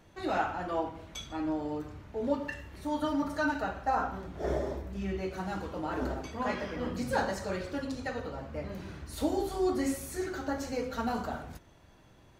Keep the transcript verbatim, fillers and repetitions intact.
はあのあの思想像もつかなかった理由で叶うこともあるからって書いたけど、実は私これ人に聞いたことがあって、想像を絶する形で叶うから。